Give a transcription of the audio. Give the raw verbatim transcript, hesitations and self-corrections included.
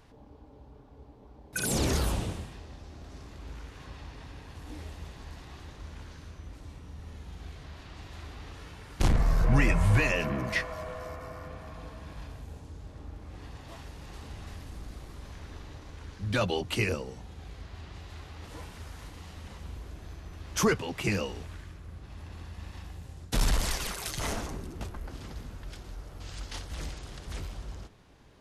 Revenge. Double kill. Triple kill.